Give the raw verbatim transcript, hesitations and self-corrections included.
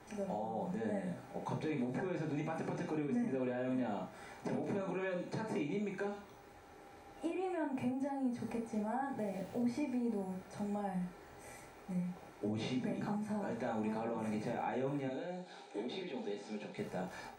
어, 네. 네. 어, 갑자기 목표에서 눈이 반짝반짝거리고 네. 있습니다, 우리 아영냐. 자, 목표가 그러면 차트 일 위입니까? 일 위면 굉장히 좋겠지만, 네, 오십 위도 정말, 네. 오십 위? 네, 감사합니다. 일단 우리 가을로 가는 게 제 아영양은 오십 위 정도 했으면 좋겠다.